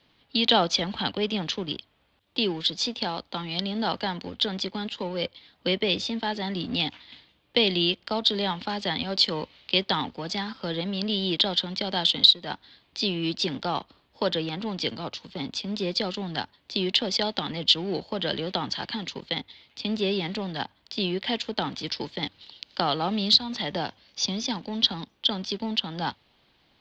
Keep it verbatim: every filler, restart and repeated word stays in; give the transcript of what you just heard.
依照前款规定处理。第五十七条，党员领导干部政绩观错位，违背新发展理念，背离高质量发展要求，给党、国家和人民利益造成较大损失的，给予警告或者严重警告处分；情节较重的，给予撤销党内职务或者留党察看处分；情节严重的，给予开除党籍处分；搞劳民伤财的、形象工程、政绩工程的，